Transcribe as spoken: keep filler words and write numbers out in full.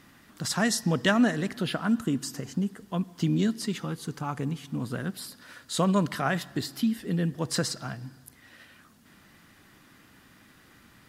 Das heißt, moderne elektrische Antriebstechnik optimiert sich heutzutage nicht nur selbst, sondern greift bis tief in den Prozess ein.